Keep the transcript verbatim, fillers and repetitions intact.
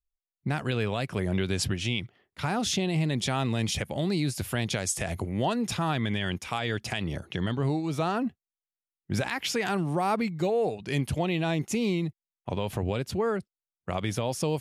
Not really likely under this regime. Kyle Shanahan and John Lynch have only used the franchise tag one time in their entire tenure. Do you remember who it was on? It was actually on Robbie Gould in twenty nineteen, although for what it's worth, Robbie's also a